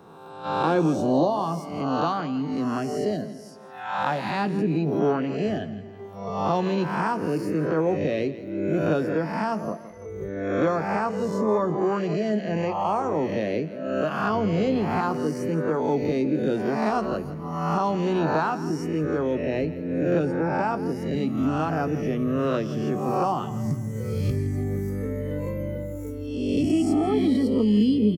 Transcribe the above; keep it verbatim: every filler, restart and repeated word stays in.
I was lost and dying in my sins. I had to be born again. How many Catholics think they're okay because they're Catholic? There are Catholics who are born again and they are okay, but how many Catholics think they're okay because they're Catholic? How many Baptists think they're okay because they're Baptists and they do not have a genuine relationship with God? It takes more than just believing.